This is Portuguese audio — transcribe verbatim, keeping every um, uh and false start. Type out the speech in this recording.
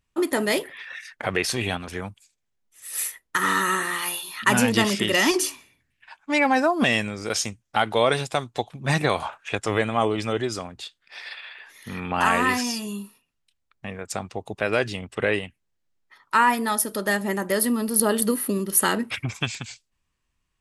Nome também? Acabei sujando, viu? Ai, a Ah, dívida é muito difícil. grande? Amiga, mais ou menos. Assim, agora já tá um pouco melhor. Já tô vendo uma luz no horizonte. Mas Ai, ainda tá um pouco pesadinho por aí. ai, nossa, eu tô devendo a Deus e mundo dos olhos do fundo, sabe?